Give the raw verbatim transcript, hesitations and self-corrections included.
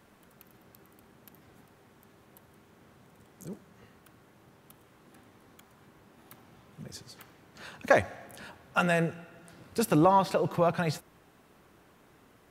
Nope. Bases. Okay, and then just the last little quirk I need to